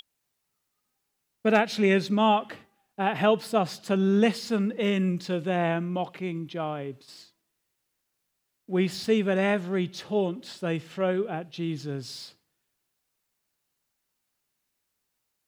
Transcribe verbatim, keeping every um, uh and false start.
But actually, as Mark uh, helps us to listen in to their mocking jibes, we see that every taunt they throw at Jesus